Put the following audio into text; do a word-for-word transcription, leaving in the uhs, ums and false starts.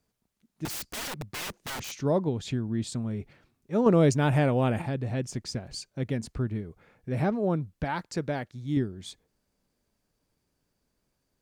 despite both their struggles here recently, Illinois has not had a lot of head-to-head success against Purdue. They haven't won back-to-back years